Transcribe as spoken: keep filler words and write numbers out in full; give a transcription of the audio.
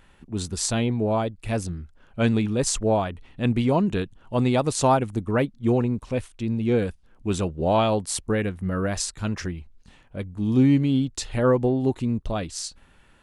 was the same wide chasm, only less wide, and beyond it, on the other side of the great yawning cleft in the earth, was a wild spread of morass country, a gloomy, terrible-looking place.